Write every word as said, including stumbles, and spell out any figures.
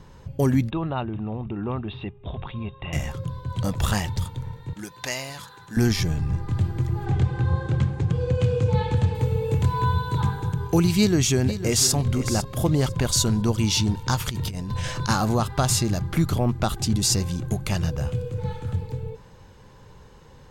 On lui donna le nom de l'un de ses propriétaires, un prêtre, le Père Lejeune. Olivier Lejeune est sans doute la première personne d'origine africaine à avoir passé la plus grande partie de sa vie au Canada.